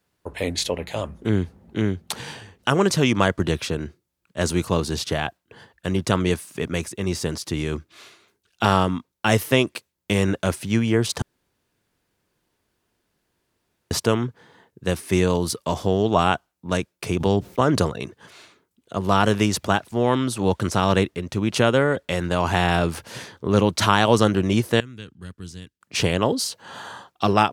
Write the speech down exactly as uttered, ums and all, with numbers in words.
more pain still to come. Mm, mm. I want to tell you my prediction as we close this chat, and you tell me if it makes any sense to you. Um, I think in a few years' time, system that feels a whole lot like cable bundling. A lot of these platforms will consolidate into each other, and they'll have little tiles underneath them that represent channels. A lot